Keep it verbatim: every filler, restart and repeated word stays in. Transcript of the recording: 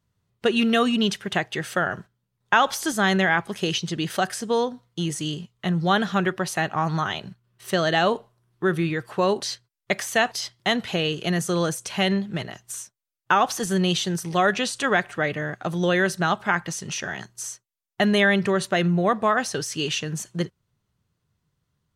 but you know you need to protect your firm. Alps designed their application to be flexible, easy, and one hundred percent online. Fill it out, review your quote, accept, and pay in as little as ten minutes. Alps is the nation's largest direct writer of lawyers' malpractice insurance, and they are endorsed by more bar associations than